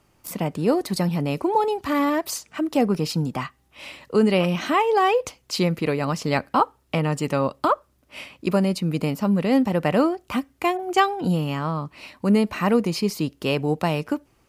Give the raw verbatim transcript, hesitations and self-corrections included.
라디오 조정현의 굿모닝 팝스 함께하고 계십니다. 오늘의 하이라이트, 지엠피로 영어 실력 업, 에너지도 업. 이번에 준비된 선물은 바로바로 바로 닭강정이에요. 오늘 바로 드실 수 있게 모바일 쿠폰